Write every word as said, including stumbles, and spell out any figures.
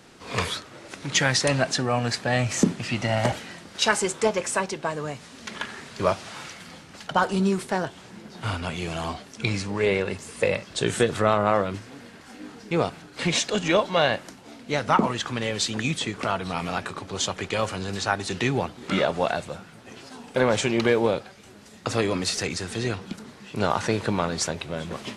You try saying that to Rola's face, if you dare. Chas is dead excited, by the way. You are? About your new fella. Oh, not you and all. He's really fit. Too fit for our harem. You are? He stood you up, mate. Yeah, that or he's coming here and seen you two crowding around me like a couple of soppy girlfriends and decided to do one. Yeah, whatever. Anyway, shouldn't you be at work? I thought you wanted me to take you to the physio. No, I think I can manage, thank you very much.